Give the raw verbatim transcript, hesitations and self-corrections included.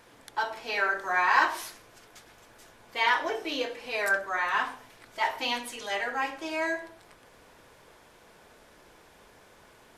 a paragraph. That would be a paragraph. That fancy letter right there.